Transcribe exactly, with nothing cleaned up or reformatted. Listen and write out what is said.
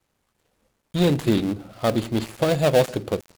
Ihretwegen habe ich mich voll herausgeputzt.